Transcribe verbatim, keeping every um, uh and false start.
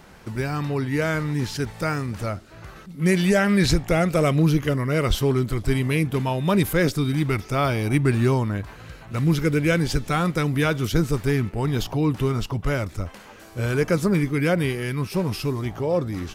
Abbiamo gli anni settanta. Negli anni settanta la musica non era solo intrattenimento, ma un manifesto di libertà e ribellione. La musica degli anni settanta è un viaggio senza tempo, ogni ascolto è una scoperta. Eh, le canzoni di quegli anni non sono solo ricordi,